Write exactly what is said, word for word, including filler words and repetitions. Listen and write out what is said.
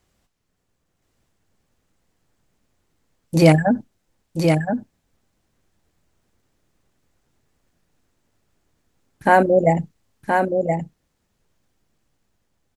Ya, ya. Ah, mira, ah, mira.